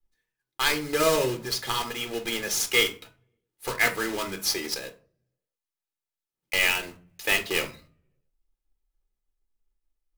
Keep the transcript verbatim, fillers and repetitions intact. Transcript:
I know this comedy will be an escape for everyone that sees it. And thank you.